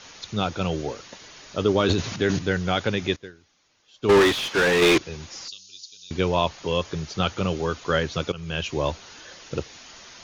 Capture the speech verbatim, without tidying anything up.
it's not going to work. Otherwise, it's, they're they're not going to get their story straight, and somebody's going to go off book, and it's not going to work right. It's not going to mesh well. But if